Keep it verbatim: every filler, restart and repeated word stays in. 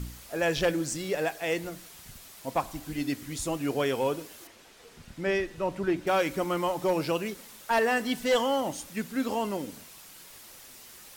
à la jalousie, à la haine, en particulier des puissants du roi Hérode, mais dans tous les cas, et quand même encore aujourd'hui, à l'indifférence du plus grand nombre.